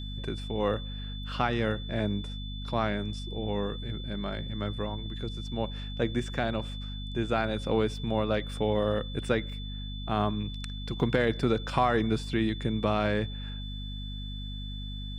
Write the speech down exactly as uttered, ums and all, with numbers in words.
for higher end clients, or am I am I wrong? Because it's more like this kind of design, it's always more like for, it's like um, to compare it to the car industry, you can buy